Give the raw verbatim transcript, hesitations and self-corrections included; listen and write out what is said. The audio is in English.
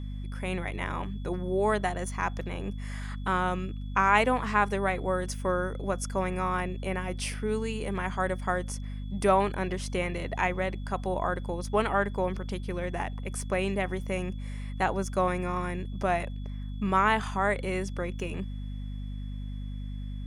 Ukraine right now, the war that is happening. Um, I don't have the right words for what's going on, and I truly, in my heart of hearts, don't understand it. I read a couple articles, one article in particular that explained everything that was going on, but my heart is breaking.